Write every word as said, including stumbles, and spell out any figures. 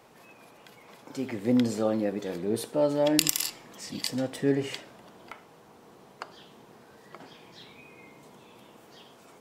Die Gewinde sollen ja wieder lösbar sein. Das sieht sie natürlich.